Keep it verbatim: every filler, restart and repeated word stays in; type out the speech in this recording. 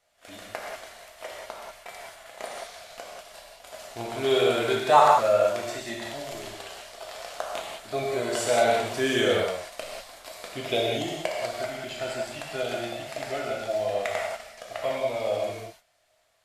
Donc le, le tarp a moitié des trous. Donc euh, ça a goûté euh, toute la nuit. Il a fallu que je fasse des petites, euh, des petites rigoles pour, euh, pour pas me...